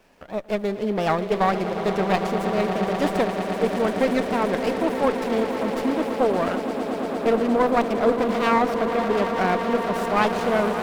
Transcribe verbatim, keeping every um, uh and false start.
and an email and give all you the directions and everything. But just to, if you want to put in your calendar, April fourteenth from two to four, it'll be more like an open house, but there'll be a, a beautiful slideshow